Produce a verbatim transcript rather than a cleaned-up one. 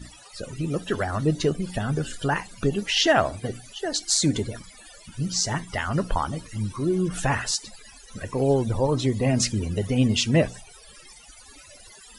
So he looked around until he found a flat bit of shell that just suited him. He sat down upon it and grew fast, like old Holger Danske in the Danish myth.